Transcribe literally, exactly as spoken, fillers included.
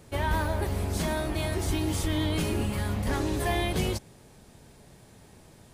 像年轻时一样躺在地